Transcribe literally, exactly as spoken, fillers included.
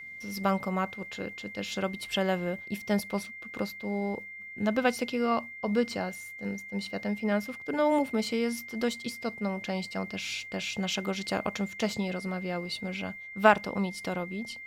z bankomatu, czy, czy też robić przelewy i w ten sposób po prostu nabywać takiego obycia z tym, z tym światem finansów, który, no umówmy się, jest dość istotną częścią też, też naszego życia, o czym wcześniej rozmawiałyśmy, że warto umieć to robić.